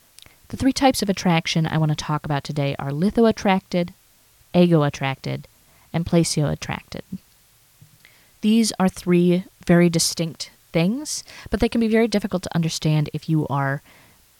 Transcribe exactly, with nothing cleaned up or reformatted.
The three types of attraction I want to talk about today are litho-attracted, ego-attracted, and placio-attracted. These are three very distinct things, but they can be very difficult to understand if you are